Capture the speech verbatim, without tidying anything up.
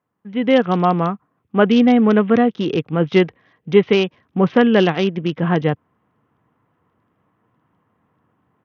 مسجد غمامہ مدینہ منورہ کی ایک مسجد جسے مصلی العید بھی کہا جاتا